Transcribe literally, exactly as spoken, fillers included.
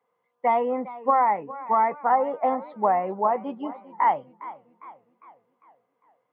Stay and spray. Spray, pay, and sway. What did you say?